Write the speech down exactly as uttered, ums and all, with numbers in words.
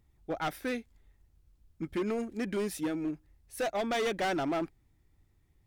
wɔ afe mpenu ne dunsia mu sɛ ɔmmɛyɛ Ghana man